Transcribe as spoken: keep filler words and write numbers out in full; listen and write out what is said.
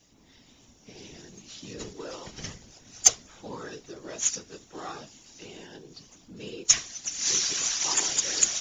And you will pour the rest of the broth and meat into the colander.